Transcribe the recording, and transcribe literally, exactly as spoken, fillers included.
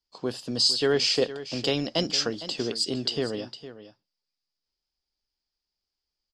with the mysterious ship and gain entry to its interior.